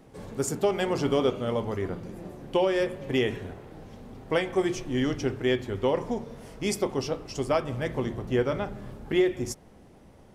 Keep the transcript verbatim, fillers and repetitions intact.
da se to ne može dodatno elaborirati. To je prijetnja. Plenković je jučer prijetio D O R H-u, isto kao što zadnjih nekoliko tjedana prijeti